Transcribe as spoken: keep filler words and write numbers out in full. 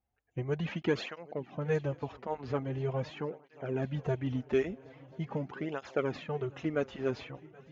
Les modifications comprenaient d'importantes améliorations à l'habitabilité, y compris l'installation de climatisation.